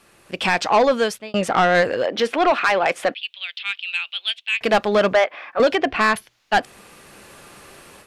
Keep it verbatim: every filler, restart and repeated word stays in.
the catch. All of those things are just little highlights that people are talking about. But let's back it up a little bit and look at the path that